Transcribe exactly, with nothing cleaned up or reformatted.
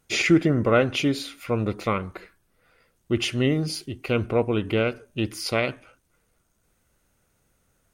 shooting branches from the trunk, which means it can probably get its sap